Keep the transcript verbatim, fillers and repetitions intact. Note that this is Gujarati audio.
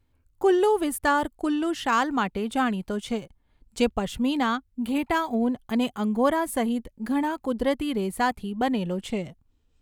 કુલ્લુ વિસ્તાર કુલ્લુ શાલ માટે જાણીતો છે, જે પશ્મિના, ઘેટાં ઊન અને અંગોરા સહિત ઘણા કુદરતી રેસાથી બનેલો છે.